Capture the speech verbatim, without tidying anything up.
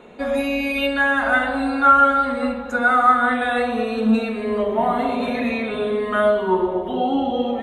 الذين أنعمت عليهم غير المغضوب